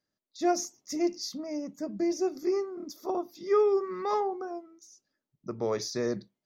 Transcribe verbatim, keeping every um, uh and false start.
Just teach me to be the wind for a few moments, the boy said.